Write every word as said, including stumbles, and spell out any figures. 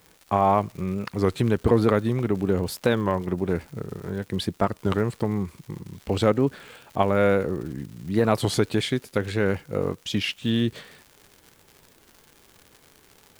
A zatím neprozradím, kdo bude hostem a kdo bude jakýmsi partnerem v tom pořadu, ale je na co se těšit, takže příští